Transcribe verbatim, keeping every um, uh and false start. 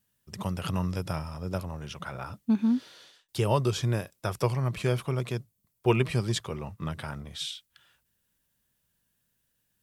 δικών τεχνών δεν τα, δεν τα γνωρίζω καλά. Mm-hmm. Και όντως είναι ταυτόχρονα πιο εύκολο και πολύ πιο δύσκολο να κάνεις